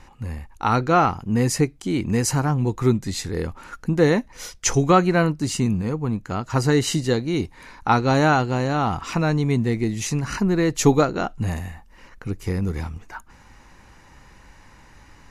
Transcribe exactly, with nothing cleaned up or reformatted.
네, 아가, 내 새끼, 내 사랑 뭐 그런 뜻이래요. 근데 조각이라는 뜻이 있네요. 보니까 가사의 시작이 아가야 아가야 하나님이 내게 주신 하늘의 조각아. 네, 그렇게 노래합니다.